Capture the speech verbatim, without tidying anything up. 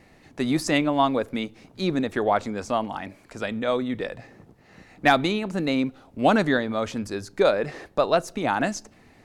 that you sang along with me, even if you're watching this online, because I know you did. Now, being able to name one of your emotions is good, but let's be honest,